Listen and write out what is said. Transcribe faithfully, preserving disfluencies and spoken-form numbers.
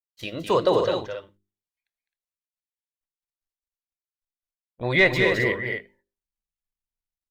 行作斗争。五月九日，